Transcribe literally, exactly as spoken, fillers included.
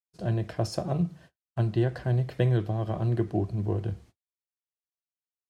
eine Kasse an, an der keine Quengelware angeboten wurde.